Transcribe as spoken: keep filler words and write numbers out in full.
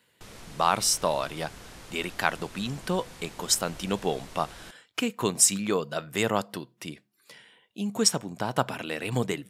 Bar Storia di Riccardo Pinto e Costantino Pompa, che consiglio davvero a tutti. In questa puntata parleremo del